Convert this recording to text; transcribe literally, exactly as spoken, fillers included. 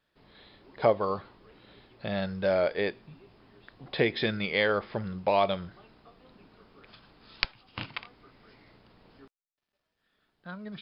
cover, and uh, it takes in the air from the bottom. Now I'm going to